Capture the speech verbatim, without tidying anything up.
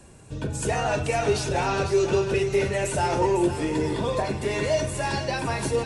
Se ela quer o estável do P T nessa roupa, tá interessada, mas eu